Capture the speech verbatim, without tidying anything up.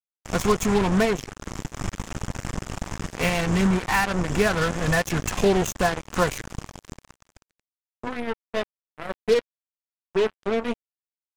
That's what you want to measure. And then you add them together, and that's your total static pressure.